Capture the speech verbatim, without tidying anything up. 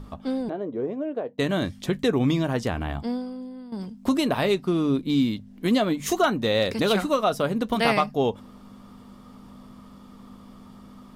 음. 나는 여행을 갈 때는 절대 로밍을 하지 않아요. 음. 그게 나의 그 이 왜냐하면 휴가인데 그쵸. 내가 휴가 가서 핸드폰 네. 다 받고